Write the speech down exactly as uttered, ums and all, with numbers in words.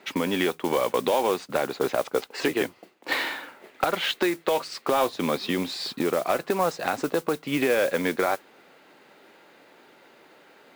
Išmani Lietuva vadovas Darius Verseckas. Sveiki. Ar štai toks klausimas jums yra artimas? Esate patyrę emigraciją?